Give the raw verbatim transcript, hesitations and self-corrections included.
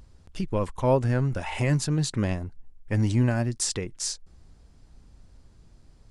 People have called him the handsomest man in the United States.